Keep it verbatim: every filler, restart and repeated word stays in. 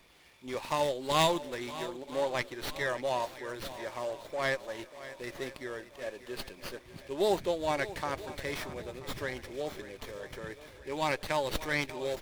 and you howl loudly, you're more likely to scare them off, whereas if you howl quietly, they think you're at a distance. The wolves don't want a confrontation with a strange wolf in their territory. They want to tell a strange wolf